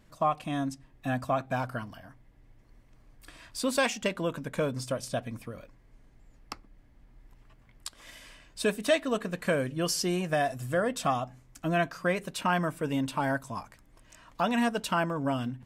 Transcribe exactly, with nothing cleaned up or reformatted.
clock hands, and a clock background layer. So let's actually take a look at the code and start stepping through it. So if you take a look at the code, you'll see that at the very top, I'm going to create the timer for the entire clock. I'm going to have the timer run